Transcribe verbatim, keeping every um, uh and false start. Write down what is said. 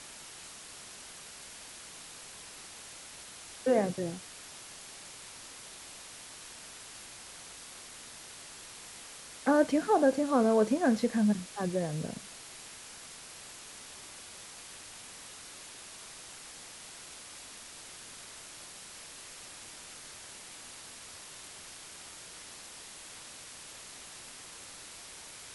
对呀，对呀。啊，挺好的，挺好的，我挺想去看看大自然的。